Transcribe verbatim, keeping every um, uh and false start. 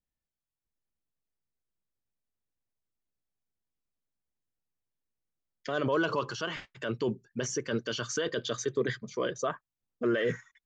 فانا بقول لك هو كشرح كان توب، بس كان كشخصيه كانت شخصيته رخمه شويه، صح ولا ايه؟